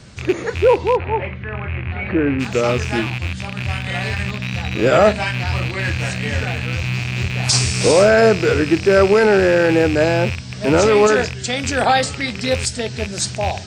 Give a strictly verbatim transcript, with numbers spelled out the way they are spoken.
Crazy bastard. Yeah? Go ahead, better get that winter air in it, man. In other words, change your high-speed dipstick in the fall.